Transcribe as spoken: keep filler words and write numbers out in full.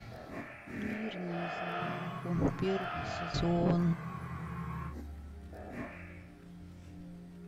Мирный закон, первый сезон.